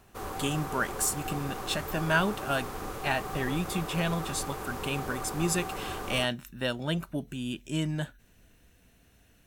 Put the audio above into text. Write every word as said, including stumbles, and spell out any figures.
Game Breaks. You can check them out uh, at their YouTube channel. Just look for Game Breaks Music, and the link will be in